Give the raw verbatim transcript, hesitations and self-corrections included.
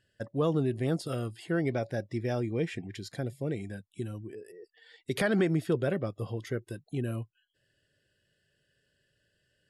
well in advance of hearing about that devaluation, which is kind of funny that, you know, it, it kind of made me feel better about the whole trip that, you know,